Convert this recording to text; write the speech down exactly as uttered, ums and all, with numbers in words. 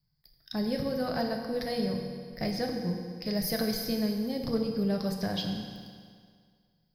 Aliru do al la kuirejo, kaj zorgu, ke la servistinoj ne bruligu la rostaĵon.